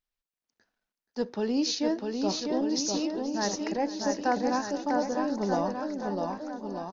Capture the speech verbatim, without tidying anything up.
De polysje docht ûndersyk nei de krekt ta de dracht fan it ûngelok.